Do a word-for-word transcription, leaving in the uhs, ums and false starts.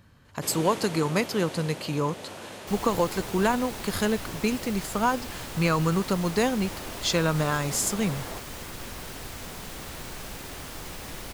הצורות הגיאומטריות הנקיות מוכרות לכולנו כחלק בלתי נפרד מהאומנות המודרנית של המאה ה-עשרים.